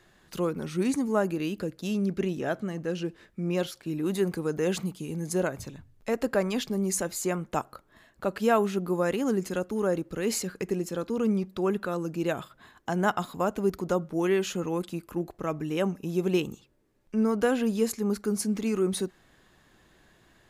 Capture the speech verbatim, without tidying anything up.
устроена жизнь в лагере и какие неприятные, даже мерзкие люди эн ка вэ дэшники и надзиратели. Это, конечно, не совсем так. Как я уже говорила, литература о репрессиях – это литература не только о лагерях. Она охватывает куда более широкий круг проблем и явлений. Но даже если мы сконцентрируемся